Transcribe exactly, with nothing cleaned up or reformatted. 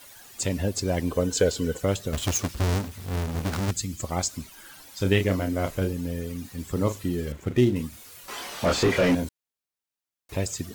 tage en halv tallerken grøntsager som det første, og så supplere øh, med de andre ting for resten. Så lægger man i hvert fald en, en, en fornuftig øh, fordeling, og sikrer en plads til